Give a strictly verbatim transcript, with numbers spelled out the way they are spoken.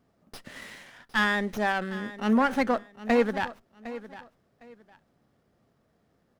And um, and once I got over that, over that, over that.